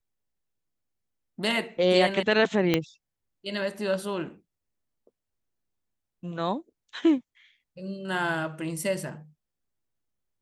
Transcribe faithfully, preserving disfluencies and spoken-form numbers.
Ve, Eh, ¿a qué tiene, te referís? tiene vestido azul. No. Es una princesa.